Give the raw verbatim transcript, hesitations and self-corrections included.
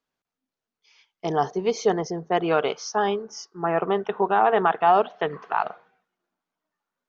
En las divisiones inferiores Sainz mayormente jugaba de marcador central.